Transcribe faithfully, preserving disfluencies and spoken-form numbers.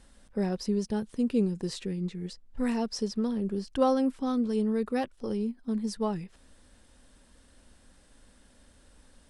Perhaps he was not thinking of the strangers. Perhaps his mind was dwelling fondly and regretfully on his wife.